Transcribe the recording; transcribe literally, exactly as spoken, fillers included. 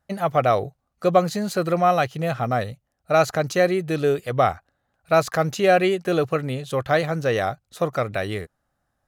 आयेन आफादाव गोबांसिन सोद्रोमा लाखिनो हानाय राजखान्थियारि दोलो एबा राजखान्थियारि दोलोफोरनि जथाय हान्जाया सरकार दायो।